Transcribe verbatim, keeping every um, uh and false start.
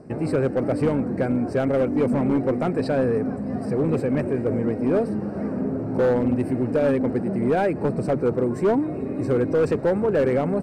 Beneficios de exportación que han, se han revertido de forma muy importante ya desde el segundo semestre del dos mil veintidós, con dificultades de competitividad y costos altos de producción, y sobre todo ese combo le agregamos